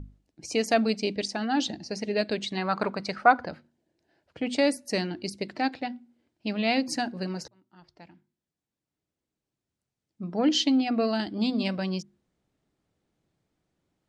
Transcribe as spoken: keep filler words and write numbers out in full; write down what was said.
Все события и персонажи, сосредоточенные вокруг этих фактов, включая сцену из спектакля, являются вымыслом автора. Больше не было ни неба, ни земли.